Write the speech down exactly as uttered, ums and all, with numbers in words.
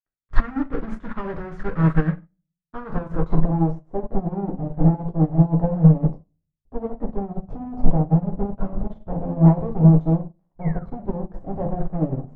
Time that the Easter holidays were over, holidays which had been used so conveniently for making of new government, the work of doing a team together had been accomplished by the united energy of the two dukes and other friends.